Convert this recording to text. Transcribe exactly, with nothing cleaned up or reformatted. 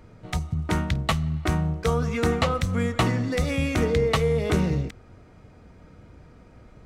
'Cause you're a pretty lady.